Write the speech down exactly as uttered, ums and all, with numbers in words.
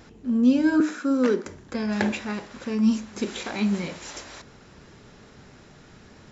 New food that I'm try planning to try next